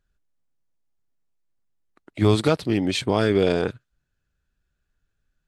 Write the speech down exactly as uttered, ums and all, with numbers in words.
Yozgat mıymış? Vay be.